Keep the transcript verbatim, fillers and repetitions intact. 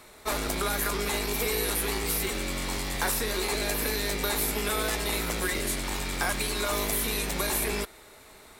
Block, I'm in hills with the shit. I still in the hood, but you know a nigga rich. I be low key, but you know